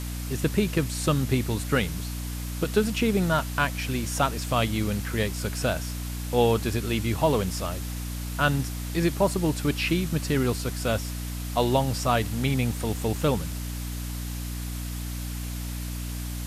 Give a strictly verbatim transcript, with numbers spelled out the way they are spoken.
is the peak of some people's dreams, but does achieving that actually satisfy you and create success? Or does it leave you hollow inside? And is it possible to achieve material success alongside meaningful fulfillment?